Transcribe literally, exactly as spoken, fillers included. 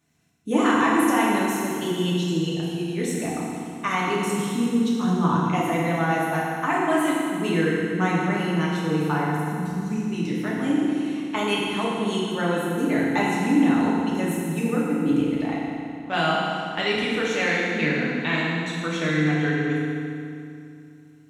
Yeah, I was diagnosed with A D H D a few years ago, and it was a huge unlock as I realized that I wasn't weird. My brain actually fires completely differently, and it helped me grow as a leader, as you know, because you work with me day to day. Well, I thank you for sharing here and for sharing that journey with